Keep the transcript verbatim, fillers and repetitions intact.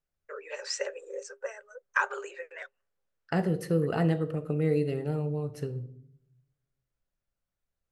You have seven years of bad luck. I believe in that. I do too. I never broke a mirror either, and I don't want to.